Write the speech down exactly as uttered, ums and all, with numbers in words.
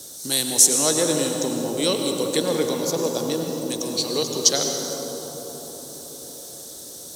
Me emocionó ayer y me conmovió, y por qué no reconocerlo, también me consoló escuchar